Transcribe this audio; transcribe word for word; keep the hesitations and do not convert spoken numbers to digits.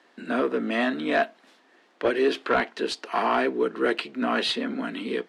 know the man yet, but his practiced eye would recognize him when he